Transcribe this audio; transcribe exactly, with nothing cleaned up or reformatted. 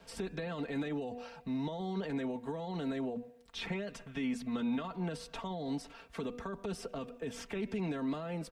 sit down and they will moan and they will groan and they will chant these monotonous tones for the purpose of escaping their mind's